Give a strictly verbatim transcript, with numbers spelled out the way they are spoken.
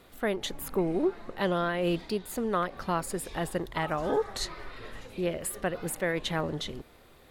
French at school, and I did some night classes as an adult. Yes, but it was very challenging.